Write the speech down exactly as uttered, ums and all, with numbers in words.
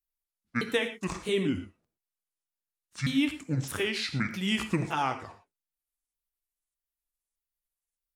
bedeckter Himmel, viert und frisch mit leichtem Regen.